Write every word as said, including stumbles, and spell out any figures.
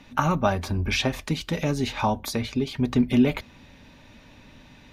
Arbeiten beschäftigte er sich hauptsächlich mit dem Elektro-